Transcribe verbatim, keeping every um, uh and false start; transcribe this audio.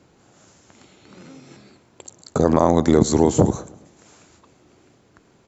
каналы для взрослых